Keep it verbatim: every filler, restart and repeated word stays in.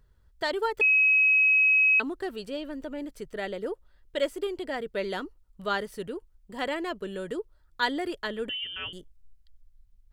తరువాత ప్రముఖ విజయవంతమైన చిత్రాలలో ప్రెసిడెంట్ గారి పెళ్ళాం, వారసుడు, ఘరానా బుల్లోడు, అల్లరి అల్లుడు ఉన్నాయి.